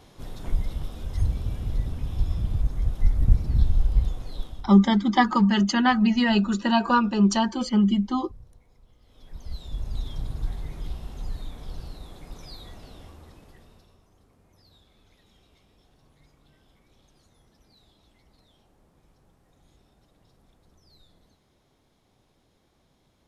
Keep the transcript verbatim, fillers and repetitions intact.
Hautatutako pertsonak bideoa ikusterakoan pentsatu, sentitu